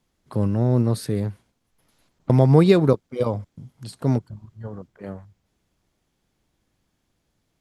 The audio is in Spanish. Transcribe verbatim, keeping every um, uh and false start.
no, no sé, como muy europeo, es como que muy europeo.